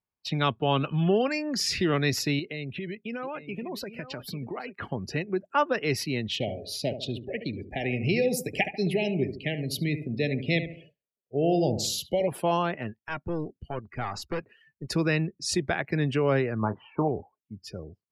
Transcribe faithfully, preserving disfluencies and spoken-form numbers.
Up on mornings here on S E N Q. But you know what? You can also catch up some great content with other S E N shows, such as Breaking with Paddy and Heels, The Captain's Run with Cameron Smith and Dennon Kemp, all on Spotify and Apple Podcasts. But until then, sit back and enjoy, and make sure you tell